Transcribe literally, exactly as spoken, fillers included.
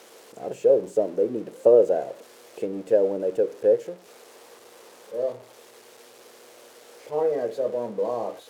I'll show them something. They need to fuzz out. Can you tell when they took the picture? Well, Pontiac's up on blocks.